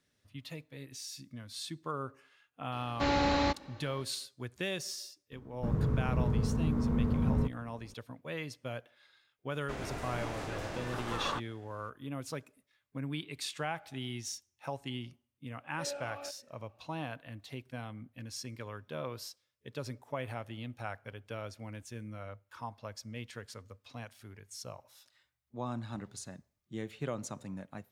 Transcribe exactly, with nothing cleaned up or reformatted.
If you take base, you know, super um, dose with this, it will combat all these things and make you healthier in all these different ways. But whether it was a bioavailability issue or, you know, it's like when we extract these healthy, you know, aspects of a plant and take them in a singular dose, it doesn't quite have the impact that it does when it's in the complex matrix of the plant food itself. one hundred percent. Yeah, you've hit on something that I